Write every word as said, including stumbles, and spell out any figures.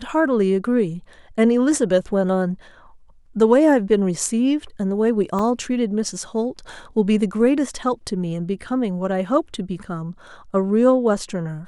heartily agree. And Elizabeth went on, "The way I've been received and the way we all treated Missus Holt will be the greatest help to me in becoming what I hope to become, a real Westerner."